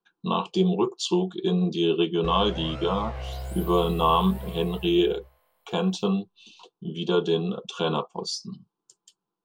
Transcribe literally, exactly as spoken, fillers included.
Nach dem Rückzug in die Regionalliga übernahm Henry Kenton wieder den Trainerposten.